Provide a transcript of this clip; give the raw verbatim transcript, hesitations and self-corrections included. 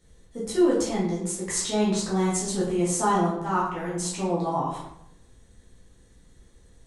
The two attendants exchanged glances with the asylum doctor and strolled off.